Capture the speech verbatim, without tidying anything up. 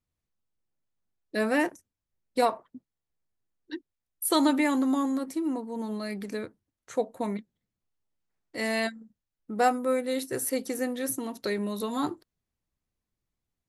Evet. Ya sana bir anımı anlatayım mı bununla ilgili? Çok komik. Ee, Ben böyle işte sekizinci sınıftayım o zaman.